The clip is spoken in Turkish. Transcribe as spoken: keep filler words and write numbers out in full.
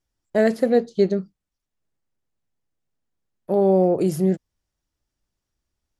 Evet, evet, yedim. O İzmir.